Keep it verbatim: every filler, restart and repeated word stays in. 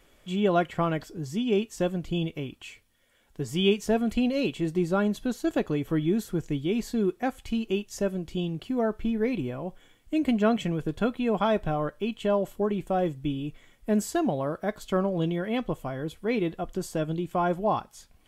G Electronics Z eight seventeen H. The Z eight seventeen H is designed specifically for use with the Yaesu F T eight seventeen Q R P radio in conjunction with the Tokyo Hi-Power H L forty-five B and similar external linear amplifiers rated up to seventy-five watts.